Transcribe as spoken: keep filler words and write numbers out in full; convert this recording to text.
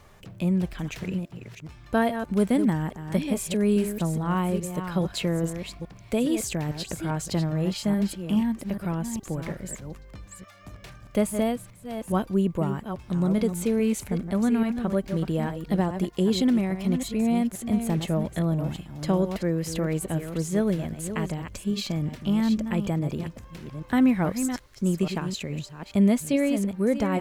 in the country. But within that, the histories, the lives, the cultures, they stretch across generations and across borders. This is What We Brought, a limited series from Illinois Public Media about the Asian American experience in Central Illinois, told through stories of resilience, adaptation, and identity. I'm your host, Nidhi Shastri. In this series, we're diving